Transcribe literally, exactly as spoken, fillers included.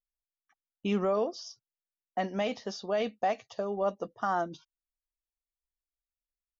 He rose and made his way back toward the palms.